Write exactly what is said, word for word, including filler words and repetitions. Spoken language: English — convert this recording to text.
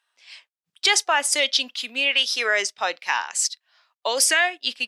just by searching Community Heroes Podcast. Also, you can